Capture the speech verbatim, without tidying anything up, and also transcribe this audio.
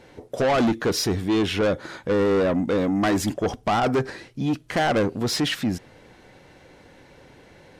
alcoólica, cerveja é, é, mais encorpada. E, cara, vocês fizeram